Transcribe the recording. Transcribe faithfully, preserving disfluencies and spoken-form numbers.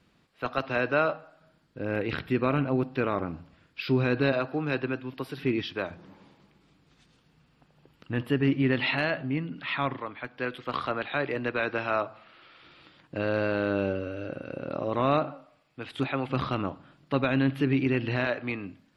فقط هذا اختبارا أو اضطرارا. شهداءكم هذا مد متصل فيه الإشباع. ننتبه إلى الحاء من حرم حتى لا تفخم الحاء لأن بعدها راء مفتوحة مفخمة. طبعا ننتبه إلى الهاء من